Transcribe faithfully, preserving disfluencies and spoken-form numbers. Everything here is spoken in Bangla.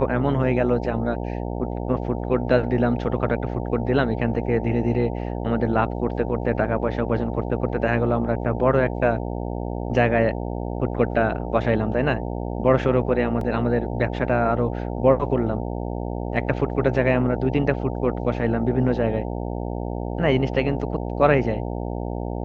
এমন হয়ে গেল যে আমরা ফুড কোর্ট দিলাম, ছোটখাটো একটা ফুড কোর্ট দিলাম, এখান থেকে ধীরে ধীরে আমাদের লাভ করতে করতে টাকা পয়সা উপার্জন করতে করতে দেখা গেল আমরা একটা বড় একটা জায়গায় ফুড কোর্টটা বসাইলাম, তাই না? বড় সড়ো করে আমাদের আমাদের ব্যবসাটা আরো বড় করলাম। একটা ফুড কোর্টের জায়গায় আমরা দুই তিনটা ফুড কোর্ট বসাইলাম বিভিন্ন জায়গায়, না? এই জিনিসটা কিন্তু করাই যায়।